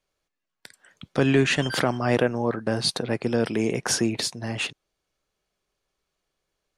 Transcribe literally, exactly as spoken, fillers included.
Pollution from iron ore dust regularly exceeds national